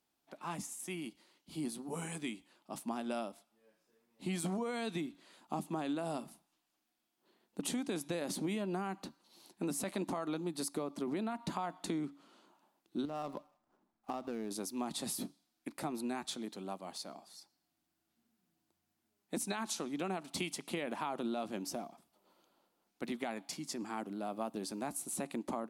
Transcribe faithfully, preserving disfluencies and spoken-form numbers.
That I see He is worthy of my love. He's worthy of my love. The truth is this, we are not, in the second part, let me just go through. We're not taught to love others as much as it comes naturally to love ourselves. It's natural. You don't have to teach a kid how to love himself. But you've got to teach him how to love others. And that's the second part